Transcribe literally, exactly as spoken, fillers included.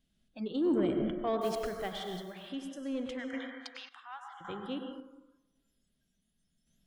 In England, all these professions were hastily interpreted to be positive and capable.